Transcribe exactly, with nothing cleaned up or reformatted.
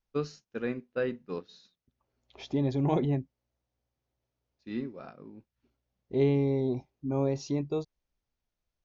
treinta y dos. Pues tienes uno bien. Sí, wow. Eh, novecientos